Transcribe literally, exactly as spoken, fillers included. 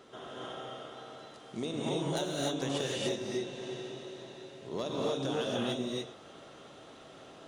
منهم المتشدد والمتعنت